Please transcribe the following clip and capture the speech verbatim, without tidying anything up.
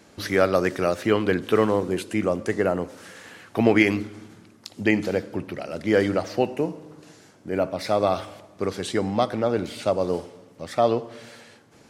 la declaración del trono de estilo antequerano como bien de interés cultural. Aquí hay una foto de la pasada procesión magna del sábado pasado,